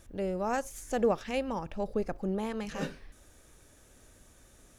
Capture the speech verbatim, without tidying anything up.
หรือว่าสะดวกให้หมอโทรคุยกับคุณแม่ไหมคะ